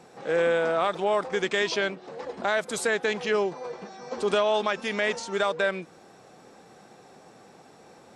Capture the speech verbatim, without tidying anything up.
uh, hard work, dedication. I have to say thank you to the, all my teammates. Without them,